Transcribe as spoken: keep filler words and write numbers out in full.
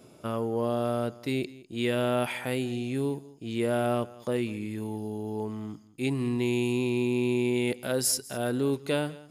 samawati ya hayyu ya qayyum inni as'aluka